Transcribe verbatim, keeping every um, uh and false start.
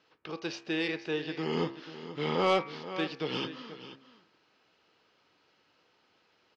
protesteren tegen de... tegen de...